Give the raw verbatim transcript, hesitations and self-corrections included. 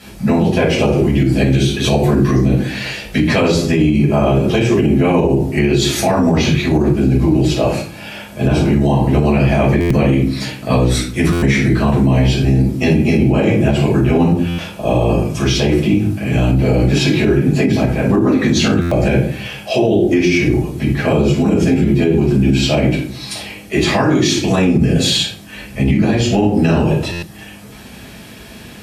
normal tech stuff that we do things is, is all for improvement, because the, uh, the place we're going to go is far more secure than the Google stuff, and that's what we want. We don't want to have anybody uh, information be compromised in, in any way, and that's what we're doing uh, for safety and uh, just security and things like that. We're really concerned about that whole issue, because one of the things we did with the new site, it's hard to explain this, and you guys won't know it.